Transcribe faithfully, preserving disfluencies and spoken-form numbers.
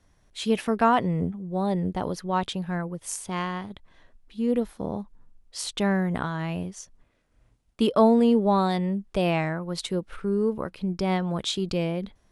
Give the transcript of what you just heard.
She had forgotten one that was watching her with sad, beautiful, stern eyes. The only one there was to approve or condemn what she did,